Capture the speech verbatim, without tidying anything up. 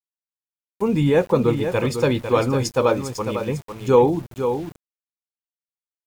Un día, cuando el guitarrista habitual no estaba disponible, Joe, Joe